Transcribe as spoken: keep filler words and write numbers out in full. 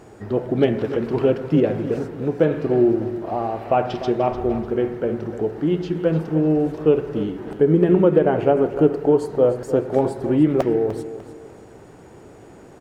documente, pentru hârtie, adică nu pentru a face ceva concret pentru copii, ci pentru hârtii. Pe mine nu mă deranjează cât costă să construim o